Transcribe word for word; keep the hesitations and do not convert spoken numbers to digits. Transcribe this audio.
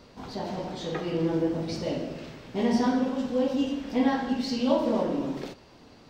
σε αυτό που σερβίρουν, αν δεν τα πιστεύει. Ένας άνθρωπος που έχει ένα υψηλό πρόβλημα.